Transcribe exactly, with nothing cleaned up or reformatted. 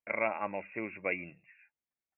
Guerra amb els seus veïns.